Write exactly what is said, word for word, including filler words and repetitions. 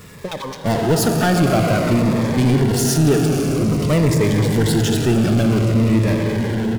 Uh, what surprised you about that, being, being able to see it from the planning stages versus just being a member of the community that